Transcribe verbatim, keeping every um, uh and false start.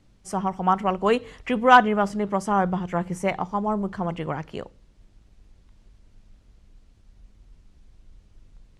সহৰ সমান্তৰালকৈ ত্ৰিপুৰা নিৰ্বাচনী প্ৰচাৰ অব্যাহত ৰাখিছে অসমৰ মুখ্যমন্ত্ৰীগৰাকীয়েও